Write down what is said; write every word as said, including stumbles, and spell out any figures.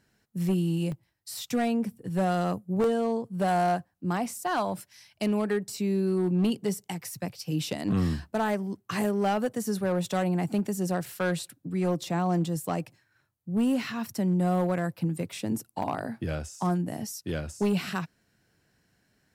the strength, the will, the myself in order to meet this expectation. Mm. But I I love that this is where we're starting, and I think this is our first real challenge is like, we have to know what our convictions are yes. on this. Yes. We have